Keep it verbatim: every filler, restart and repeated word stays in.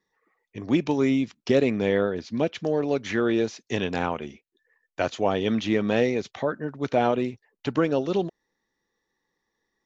And we believe getting there is much more luxurious in an Audi. That's why M G M A has partnered with Audi to bring a little